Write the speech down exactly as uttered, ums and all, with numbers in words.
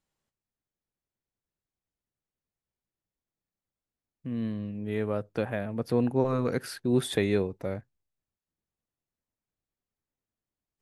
हम्म, ये बात तो है, बस उनको एक्सक्यूज चाहिए होता है।